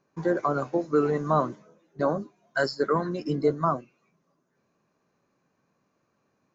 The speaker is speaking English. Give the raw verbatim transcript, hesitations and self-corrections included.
Mounted on a Hooke-Williams mound known as the Romney Indian Mound.